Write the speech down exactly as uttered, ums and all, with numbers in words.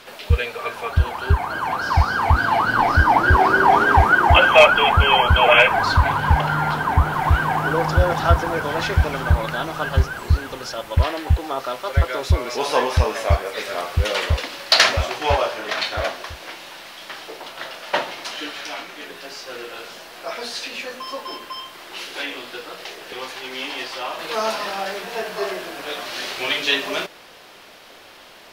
Calling Alpha two two. Alpha two two, go ahead. لو تغير حالة الميكو ماشي يكون من هون أنا خل حز نضل ساعة بابا أنا بكون معك على الخط حتى وصل وصل وصل وصل الساعة يعطيك العافية يا الله شوفوا الله يخليك أحس في شوية ثقل أي منطقة؟ تروح يمين يسار؟ آه morning gentlemen